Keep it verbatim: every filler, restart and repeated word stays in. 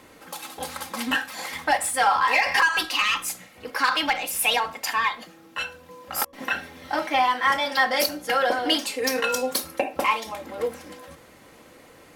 But so you're a copycat. You copy what I say all the time. Okay, I'm adding my baking soda. Me too. Adding more glue.